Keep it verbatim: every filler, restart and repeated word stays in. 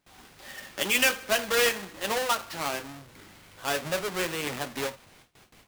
And you know, Banbury, in all that time, I've never really had the